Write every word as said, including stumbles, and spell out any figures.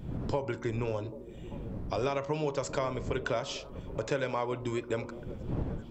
publicly known. A lot of promoters call me for the clash. I tell them I will do it. Them